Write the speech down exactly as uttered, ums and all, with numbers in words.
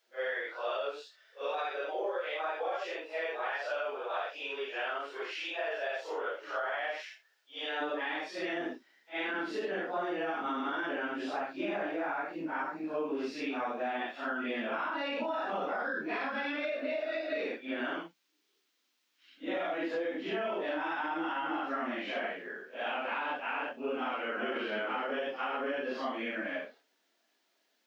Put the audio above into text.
very close. But like the more, and like watching Ted Lasso with like Keely Jones, where she has that sort of trash, you know, accent, and I'm sitting there playing it out in my mind, and I'm just like, yeah, yeah, I can, I can totally see how that turned into, I tell you what, mother, now damn it, it, it, you know? Yeah, me too. You know, and I, I'm, I'm not throwing any shade here. I, I, I would not have ever noticed that. I read, I read this on the internet.